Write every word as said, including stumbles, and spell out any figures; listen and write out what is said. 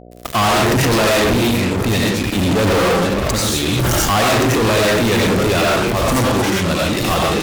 ആയിരത്തി തൊള്ളായിരത്തി എഴുപത്തി അഞ്ചിൽ ഇരുപത് ആയിരത്തി തൊള്ളായിരത്തി എഴുപത്തി ആറിൽ പത്മഭൂഷൺ നൽകി ആദരിച്ചു.